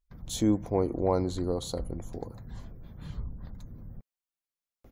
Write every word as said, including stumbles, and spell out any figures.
two point one zero seven four.